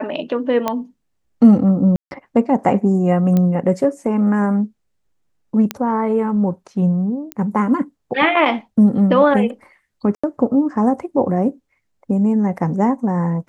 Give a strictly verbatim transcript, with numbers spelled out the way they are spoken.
mẹ trong phim không? Ừ, ừ, ừ. Với cả tại vì à, mình đợt trước xem um, Reply à, một chín tám tám à. À, Ừ, ừ. đúng Thế rồi. hồi trước cũng khá là thích bộ đấy. Thế nên là cảm giác là